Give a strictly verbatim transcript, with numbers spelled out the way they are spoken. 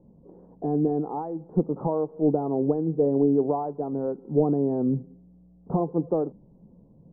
And then I took a car full down on Wednesday, and we arrived down there at one a.m. Conference started